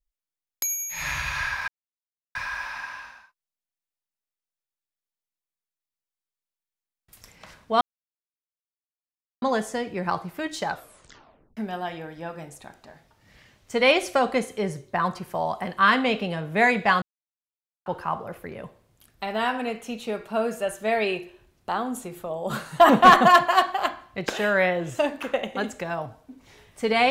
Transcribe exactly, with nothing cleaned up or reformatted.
Well, Melissa, your healthy food chef. Camilla, your yoga instructor. Today's focus is bountiful, and I'm making a very bountiful apple cobbler for you. And I'm going to teach you a pose that's very bountiful. It sure is. Okay. Let's go. Today,